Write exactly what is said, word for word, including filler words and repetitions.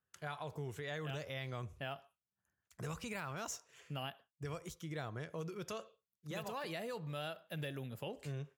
Ja, alkoholfri. Jeg gjorde ja. det en gang. Ja. Det var ikke greia med, ass. Nei. Det var ikke greia med. Og du vet du, jeg, vet du hva? Jeg jobber med en del unge folk. Mm.